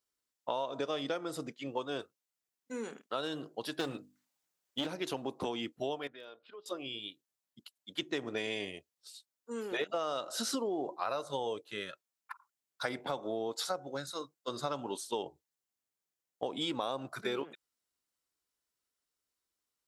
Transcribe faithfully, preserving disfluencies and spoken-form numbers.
아 내가 일하면서 느낀 거는 음. 나는 어쨌든 일하기 전부터 이 보험에 대한 필요성이 있, 있기 때문에 음. 내가 스스로 알아서 이렇게 가입하고 찾아보고 했었던 사람으로서 어 이 마음 그대로 음.